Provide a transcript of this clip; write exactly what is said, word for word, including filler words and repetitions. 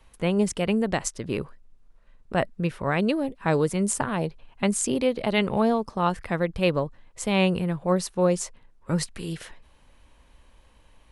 thing is getting the best of you. But before I knew it, I was inside and seated at an oilcloth-covered table, saying in a hoarse voice, "Roast beef."